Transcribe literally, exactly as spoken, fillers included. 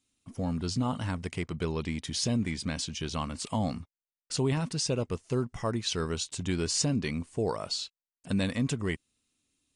Form does not have the capability to send these messages on its own, so we have to set up a third-party service to do the sending for us, and then integrate